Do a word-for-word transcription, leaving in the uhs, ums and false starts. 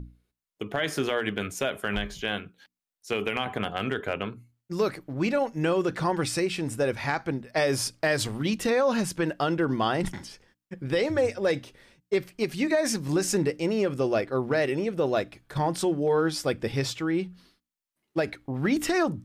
The price has already been set for next gen, so they're not going to undercut them. Look, we don't know the conversations that have happened as as retail has been undermined. They may like if if you guys have listened to any of the like or read any of the like console wars, like the history, like retail